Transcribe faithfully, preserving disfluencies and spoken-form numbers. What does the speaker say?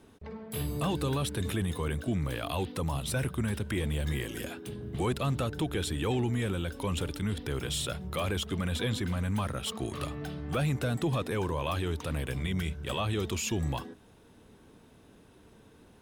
Auta lastenklinikoiden kummeja auttamaan särkyneitä pieniä mieliä. Voit antaa tukesi joulumielelle konsertin yhteydessä kahdeskymmenesensimmäinen marraskuuta. Vähintään tuhat euroa lahjoittaneiden nimi ja lahjoitussumma